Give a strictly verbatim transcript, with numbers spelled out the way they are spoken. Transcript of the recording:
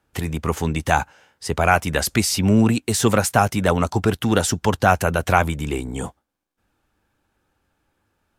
metri di profondità, separati da spessi muri e sovrastati da una copertura supportata da travi di legno.